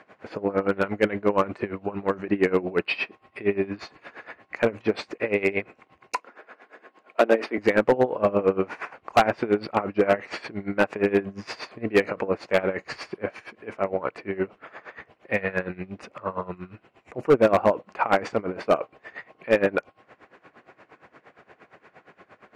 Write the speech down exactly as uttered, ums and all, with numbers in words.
this alone, I'm going to go on to one more video, which is kind of just a a nice example of classes, objects, methods, maybe a couple of statics if if I want to, and um, hopefully that'll help tie some of this up. And